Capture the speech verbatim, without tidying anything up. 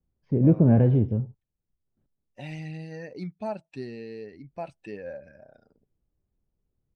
Sì, lui come ha reagito? Eh, in parte, in parte, eh,